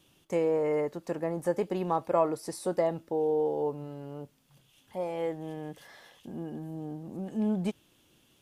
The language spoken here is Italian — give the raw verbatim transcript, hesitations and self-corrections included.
tutte, tutte organizzate prima, però allo stesso tempo mh, eh, mh, mh,